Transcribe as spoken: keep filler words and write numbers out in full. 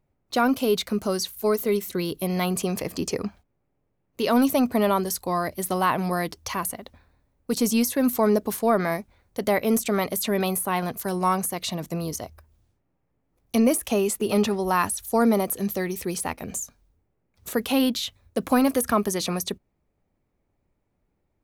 John Cage composed four thirty-three in nineteen fifty-two. The only thing printed on the score is the Latin word tacit, which is used to inform the performer that their instrument is to remain silent for a long section of the music. In this case, the interval lasts four minutes and thirty-three seconds. For Cage, the point of this composition was to